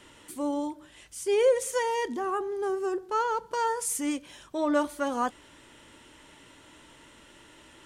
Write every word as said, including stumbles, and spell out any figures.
Faux, si ces dames ne veulent pas passer, on leur fera